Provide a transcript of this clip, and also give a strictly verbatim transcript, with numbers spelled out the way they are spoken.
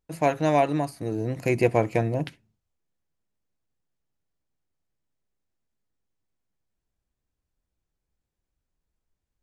farkına vardım aslında dedim kayıt yaparken de.